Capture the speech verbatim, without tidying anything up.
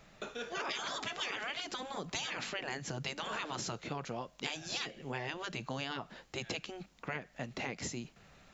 A lot of people I really don't know. They are freelancer. They don't have a secure job. And yet, wherever they're going out, they're taking Grab and taxi.